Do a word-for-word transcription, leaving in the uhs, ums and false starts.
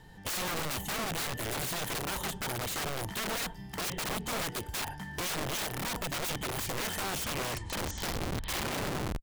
Es una munición mediante láser infrarrojos para visión nocturna que permite detectar y enviar rápidamente las imágenes sobre